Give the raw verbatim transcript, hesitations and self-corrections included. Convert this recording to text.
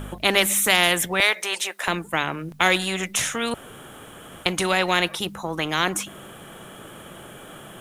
And it says, where did you come from? Are you true? And do I want to keep holding on to you?